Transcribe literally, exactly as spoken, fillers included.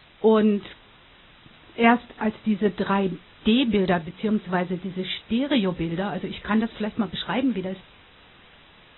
Und erst als diese drei D Bilder beziehungsweise diese Stereobilder, also ich kann das vielleicht mal beschreiben, wie das